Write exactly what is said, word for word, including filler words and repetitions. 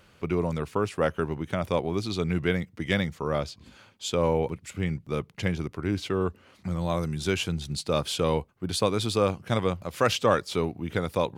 will do it on their first record, but we kind of thought, well, this is a new beginning for us. So between the change of the producer and a lot of the musicians and stuff, so we just thought this was a kind of a, a fresh start. So we kind of thought